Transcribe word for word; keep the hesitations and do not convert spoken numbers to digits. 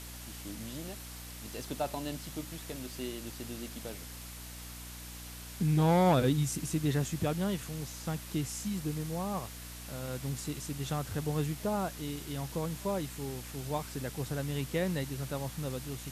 plus usine. Est-ce que tu attendais un petit peu plus quand même de ces, de ces deux équipages? Non, euh, c'est déjà super bien. Ils font cinq et six de mémoire. Euh, donc c'est déjà un très bon résultat. Et, et encore une fois, il faut, faut voir que c'est de la course à l'américaine avec des interventions de la voiture